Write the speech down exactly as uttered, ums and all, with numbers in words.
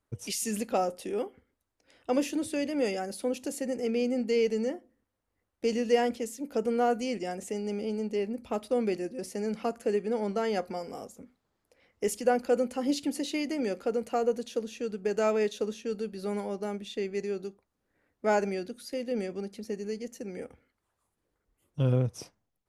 Evet. İşsizlik artıyor. Ama şunu söylemiyor yani sonuçta senin emeğinin değerini belirleyen kesim kadınlar değil, yani senin emeğinin değerini patron belirliyor. Senin hak talebini ondan yapman lazım. Eskiden kadın ta hiç kimse şey demiyor. Kadın tarlada çalışıyordu, bedavaya çalışıyordu. Biz ona oradan bir şey veriyorduk, vermiyorduk. Söylemiyor. Bunu kimse dile getirmiyor. Evet.